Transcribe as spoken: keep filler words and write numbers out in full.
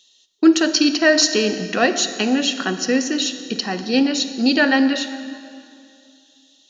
Untertitel stehen in Deutsch, Englisch, Französisch, Italienisch, Niederländisch